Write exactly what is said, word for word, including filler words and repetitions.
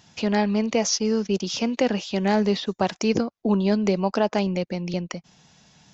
Adicionalmente ha sido dirigente regional de su partido Unión Demócrata Independiente.